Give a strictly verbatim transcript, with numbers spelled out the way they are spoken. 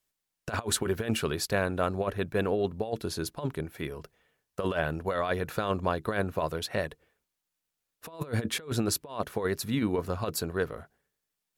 The house would eventually stand on what had been old Baltus's pumpkin field, the land where I had found my grandfather's head. Father had chosen the spot for its view of the Hudson River.